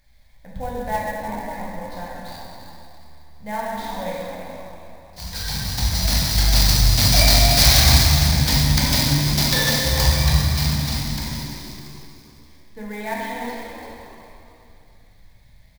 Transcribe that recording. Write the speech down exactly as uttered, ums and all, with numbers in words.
and pour the back through a couple of times. Now just wait. The reaction